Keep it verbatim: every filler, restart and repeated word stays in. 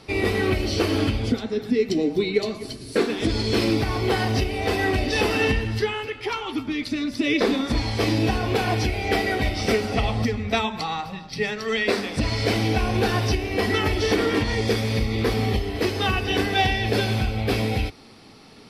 Try to dig what we are saying. Trying to cause a big sensation. Just talking about my generation. My generation. My generation.